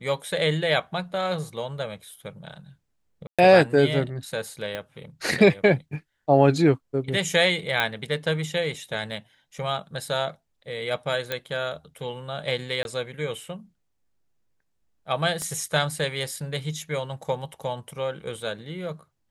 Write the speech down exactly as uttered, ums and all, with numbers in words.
Yoksa elle yapmak daha hızlı, onu demek istiyorum yani. Yoksa Evet, ben evet, niye evet. sesle yapayım, şey yapayım. Amacı yok Bir tabii. de şey yani, bir de tabii şey işte hani şu an mesela e, yapay zeka tool'una elle yazabiliyorsun. Ama sistem seviyesinde hiçbir onun komut kontrol özelliği yok.